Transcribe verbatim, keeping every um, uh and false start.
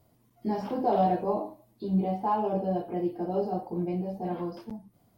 Nascut a l'Aragó, ingressà a l'orde de predicadors al convent de Saragossa.